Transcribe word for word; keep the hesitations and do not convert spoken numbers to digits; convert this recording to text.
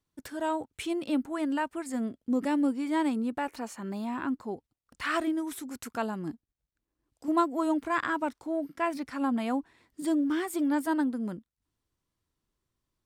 बोथोराव फिन एम्फौ एनलाफोरजों मोगा मोगि जानायनि बाथ्रा साननाया आंखौ थारैनो उसुखुथु खालामो। गुमा गयंफ्रा आबादखौ गाज्रि खालामनायाव जों मा जेंना जानांदोंमोन?